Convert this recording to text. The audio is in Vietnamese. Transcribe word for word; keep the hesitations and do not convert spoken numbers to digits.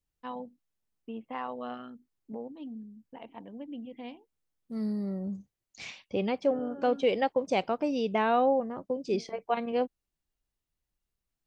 sao vì sao ờ, bố mình lại phản ứng với mình như thế. Ừm, thì nói chung câu Chứ chuyện nó cũng chả có cái gì đâu, nó cũng chỉ xoay quanh cái